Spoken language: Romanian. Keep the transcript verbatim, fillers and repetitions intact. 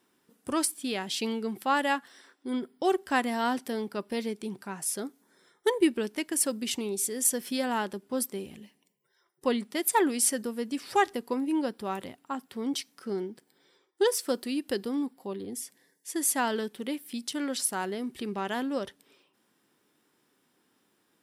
prostia și îngânfarea în oricare altă încăpere din casă, în bibliotecă se obișnuise să fie la adăpost de ele. Politețea lui se dovedi foarte convingătoare atunci când îl sfătui pe domnul Collins să se alăture fiicelor sale în plimbarea lor,